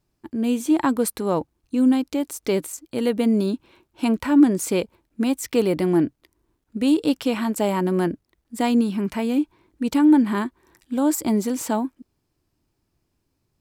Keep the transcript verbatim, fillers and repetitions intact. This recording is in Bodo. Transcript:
नैजि आगस्तआव इउनाइटेड स्टेट्स इलेभेननि हेंथा मोनसे मेच गेलेदोंमोन, बे एखे हानजायानोमोन जायनि हेंथायै बिथांमोनहा ल'स एन्जिल्सआव